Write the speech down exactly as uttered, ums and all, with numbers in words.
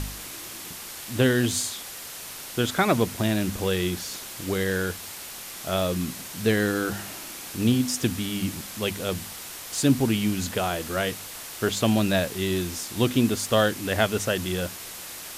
there's there's kind of a plan in place where um, there needs to be like a simple to use guide, right? For someone that is looking to start, they have this idea.